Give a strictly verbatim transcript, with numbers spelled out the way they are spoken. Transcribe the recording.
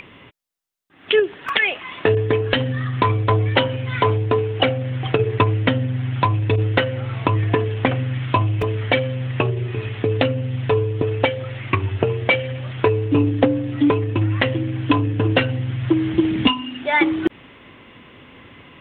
two, three. Done.